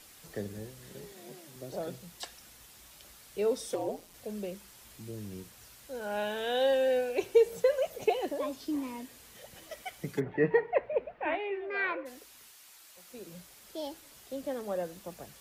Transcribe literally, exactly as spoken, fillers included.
Né? Eu sou com B. Bonito. Ah, isso eu não quero. Fascinado. Com quê? Fascinado. Filho. Quê? Quem que é a namorada do papai?